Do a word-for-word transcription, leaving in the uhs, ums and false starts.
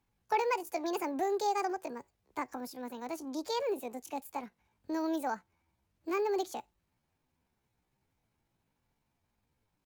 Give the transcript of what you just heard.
これまでちょっと皆さん文系かと思ってたかもしれませんが、私理系なんですよ。どっちかって言ったら脳みそは何でもできちゃう。